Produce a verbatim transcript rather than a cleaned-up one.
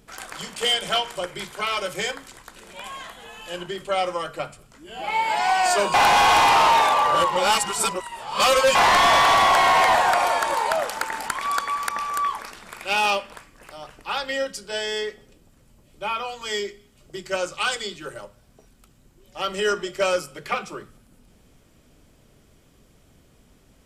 You can't help but be proud of him and to be proud of our country. So, now, uh, I'm here today not only because I need your help. I'm here because the country